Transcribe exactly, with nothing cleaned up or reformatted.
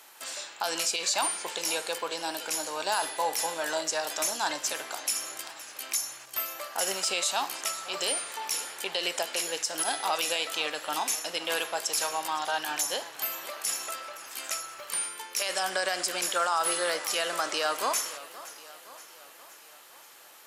അതിനുശേഷം പുട്ടിൻ്റെയൊക്കെ പൊടി നനക്കുന്നത് പോലെ അല്പം ഉപ്പും വെള്ളവും ചേർത്തൊന്ന് നനച്ചെടുക്കാം. അതിനുശേഷം ഇത് ഇഡ്ഡലി തട്ടിൽ വെച്ചൊന്ന് ആവി കയറ്റിയെടുക്കണം. ഇതിൻ്റെ ഒരു പച്ചച്ചുവ മാറാനാണിത്. ഏതാണ്ട് ഒരു അഞ്ച് മിനിറ്റോളം ആവി കയറ്റിയാൽ മതിയാകും.